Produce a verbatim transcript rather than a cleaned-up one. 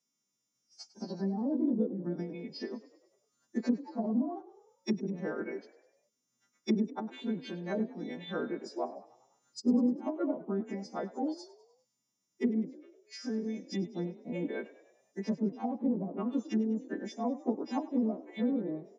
The reality is that we really need to. Because trauma is inherited. It is actually genetically inherited as well. So when we talk about breaking cycles, it is truly deeply needed. Because we're talking about not just doing this for yourself, but we're talking about carrying